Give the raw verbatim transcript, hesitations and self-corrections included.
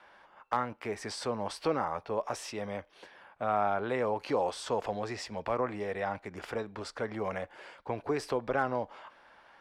anche se sono stonato, assieme a Leo Chiosso, famosissimo paroliere anche di Fred Buscaglione. Con questo brano